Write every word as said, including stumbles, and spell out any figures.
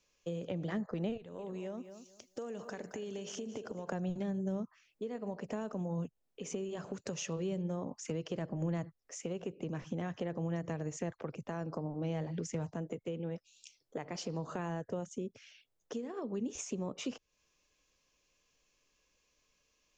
eh, en blanco y negro, obvio, todos los carteles, gente como caminando, y era como que estaba como ese día justo lloviendo, se ve que era como una, se ve que te imaginabas que era como un atardecer, porque estaban como media las luces bastante tenues, la calle mojada, todo así, quedaba buenísimo. Yo dije,